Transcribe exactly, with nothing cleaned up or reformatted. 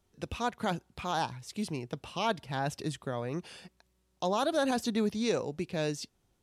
the podcast, po- excuse me, the podcast is growing. A lot of that has to do with you because